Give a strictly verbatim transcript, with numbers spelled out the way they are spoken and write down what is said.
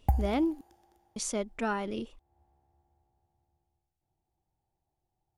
Then I said dryly,